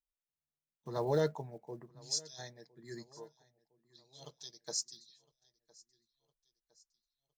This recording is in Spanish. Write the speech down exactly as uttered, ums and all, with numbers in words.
Colabora como columnista en el periódico "El Norte de Castilla".